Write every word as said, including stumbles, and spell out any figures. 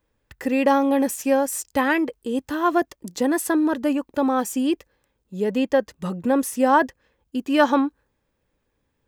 क्रीडाङ्गणस्य स्ट्याण्ड् एतावत् जनसम्मर्दयुक्तम् आसीत्, यदि तत् भग्नं स्याद् इति अहं